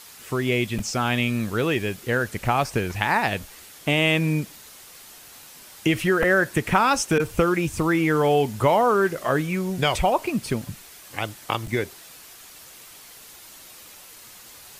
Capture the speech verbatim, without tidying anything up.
free agent signing, really, that Eric DeCosta has had. And if you're Eric DeCosta, thirty-three-year-old guard, are you no. talking to him? I'm I'm good.